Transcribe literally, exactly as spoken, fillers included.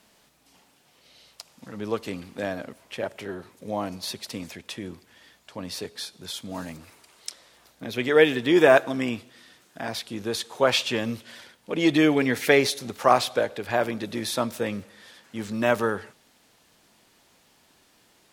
We're going to be looking then at chapter one, sixteen through two, twenty-six this morning. And as we get ready to do that, let me ask you this question. What do you do when you're faced with the prospect of having to do something you've never